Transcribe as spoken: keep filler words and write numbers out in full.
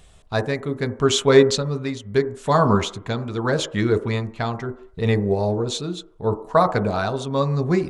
I think we can persuade some of these big farmers to come to the rescue if we encounter any walruses or crocodiles among the wheat.